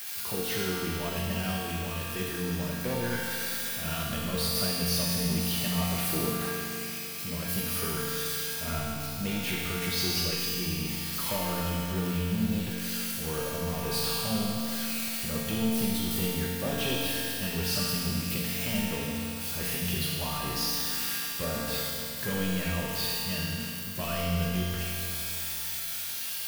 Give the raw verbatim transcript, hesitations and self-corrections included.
culture. We want it now, we want it bigger, we want it better, um, and most of the time it's something we cannot afford. You know, I think for um, major purchases like a car you really need, or a modest home, you know, doing things within your budget and with something that you can handle, I think is wise. But going out and buying the new